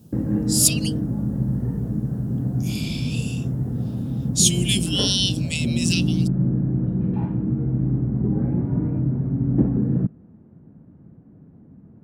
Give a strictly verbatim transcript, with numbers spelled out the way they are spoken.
See me. Si vous voulez voir mes, mes aventures.